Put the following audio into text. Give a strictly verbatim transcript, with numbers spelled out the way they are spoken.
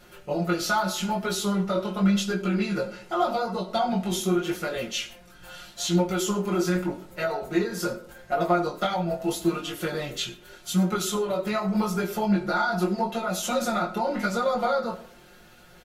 Vamos pensar, se uma pessoa está totalmente deprimida, ela vai adotar uma postura diferente. Se uma pessoa, por exemplo, é obesa, ela vai adotar uma postura diferente. Se uma pessoa ela tem algumas deformidades, algumas alterações anatômicas, ela vai adotar.